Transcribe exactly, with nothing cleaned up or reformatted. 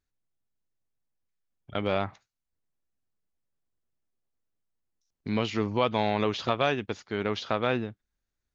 Ah bah, moi je le vois dans là où je travaille, parce que là où je travaille,